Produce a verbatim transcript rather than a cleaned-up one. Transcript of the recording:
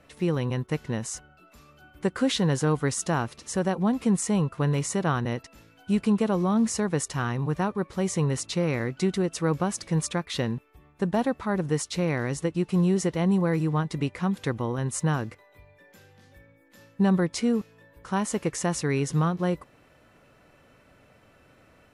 feeling and thickness. The cushion is overstuffed so that one can sink when they sit on it. You can get a long service time without replacing this chair due to its robust construction. The better part of this chair is that you can use it anywhere you want to be comfortable and snug. Number two. Classic Accessories Montlake